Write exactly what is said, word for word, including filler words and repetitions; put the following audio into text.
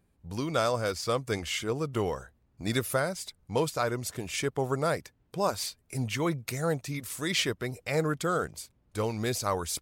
Blue Nile has something she'll adore. Need it fast? Most items can ship overnight. Plus, enjoy guaranteed free shipping and returns. Don't miss our